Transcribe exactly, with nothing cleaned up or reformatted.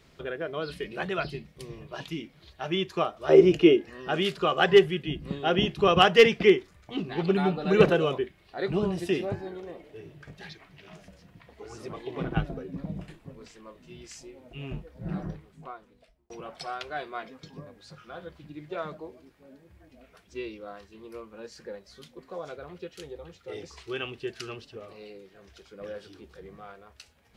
bagaragara ngabaza se bande bati bati abitwa ba Eric abitwa ba David abitwa ba Derike muri batanu wa mbere none se ubuzima kuko ntazo bari ubuzima bw'isi urapanga imana kugira gusa naje kugira ibyago abyeyi banje nyine bamva nasigara gisuzwe twabanaga na mukecuru ngena mushitwa we na mukecuru na mushitwa eh na mukecuru nawe yaje kwitaba imana